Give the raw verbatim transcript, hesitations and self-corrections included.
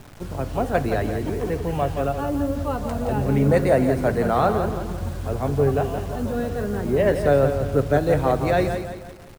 फातिमा साडी आई है जी, देखो माशाल्लाह वलीमे ते आई है साडे नाल अल्हम्दुलिल्लाह। यस पहले हादिया आई